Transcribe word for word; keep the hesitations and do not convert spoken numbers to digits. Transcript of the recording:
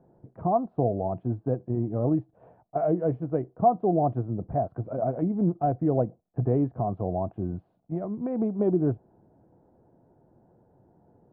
console launches that, or at least I, I should say console launches in the past, because I, I even I feel like today's console launches, you know, maybe maybe there's